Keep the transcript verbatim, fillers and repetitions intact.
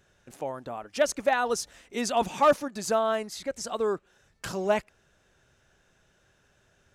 foreign daughter. Jessica Vallis is of Harford Designs. She's got this other collect